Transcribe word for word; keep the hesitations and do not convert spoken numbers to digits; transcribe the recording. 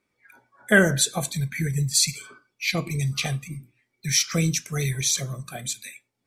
Arabs often appeared in the city, shopping and chanting their strange prayers several times a day.